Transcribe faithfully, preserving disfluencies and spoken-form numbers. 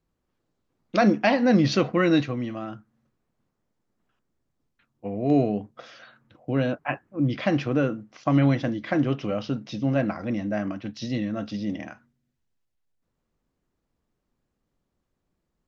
那你哎，那你是湖人的球迷吗？哦，湖人，哎，你看球的方面问一下，你看球主要是集中在哪个年代吗？就几几年到几几年啊？